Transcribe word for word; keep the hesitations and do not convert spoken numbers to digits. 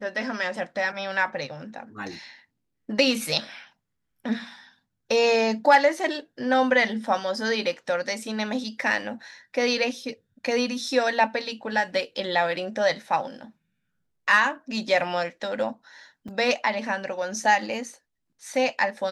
Entonces déjame hacerte a mí una pregunta. Vale. Dice, eh, ¿cuál es el nombre del famoso director de cine mexicano que dirigió, que dirigió la película de El laberinto del fauno? A. Guillermo del Toro. B. Alejandro González. C. Alfonso